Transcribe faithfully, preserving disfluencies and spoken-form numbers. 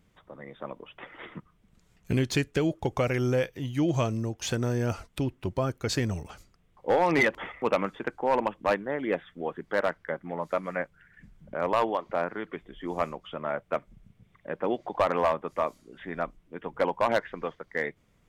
niin sanotusti. Ja nyt sitten Ukkokarille juhannuksena ja tuttu paikka sinulle. On, ja puhutaan nyt sitten kolmas tai neljäs vuosi peräkkäin, että mulla on tämmöinen lauantai-rypistys juhannuksena, että, että Ukkokarilla on tota, siinä, nyt on kello kahdeksantoista